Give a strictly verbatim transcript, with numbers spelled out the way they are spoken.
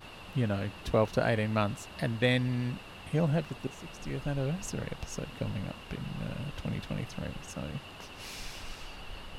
you know, twelve to eighteen months. And then he'll have the sixtieth anniversary episode coming up in uh, twenty twenty-three. So